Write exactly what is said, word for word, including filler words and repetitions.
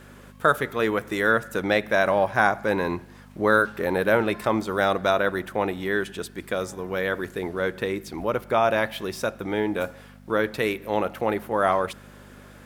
perfectly with the earth to make that all happen and work, and it only comes around about every twenty years just because of the way everything rotates. And what if God actually set the moon to rotate on a twenty-four hour